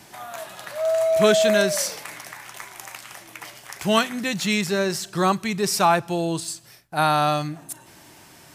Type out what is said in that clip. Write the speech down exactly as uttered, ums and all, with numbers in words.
pushing us, pointing to Jesus, grumpy disciples. Um,